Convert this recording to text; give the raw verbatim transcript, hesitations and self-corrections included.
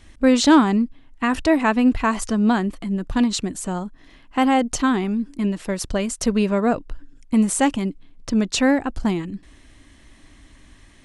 Rajan, after having passed a month in the punishment cell, had had time, in the first place, to weave a rope, in the second, to mature a plan.